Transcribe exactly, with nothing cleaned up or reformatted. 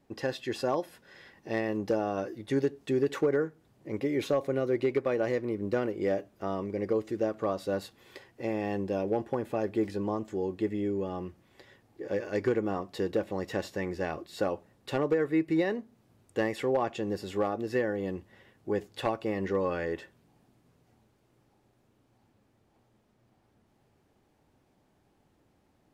and test yourself, and uh, do the do the Twitter and get yourself another gigabyte. I haven't even done it yet. Uh, I'm going to go through that process, and uh, one point five gigs a month will give you um, a, a good amount to definitely test things out. So TunnelBear V P N, thanks for watching. This is Rob Nazarian with Talk Android.